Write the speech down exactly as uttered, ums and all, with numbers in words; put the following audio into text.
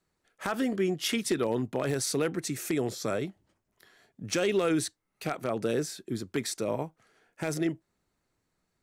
Having been cheated on by her celebrity fiancé, J-Lo's Kat Valdez, who's a big star, has an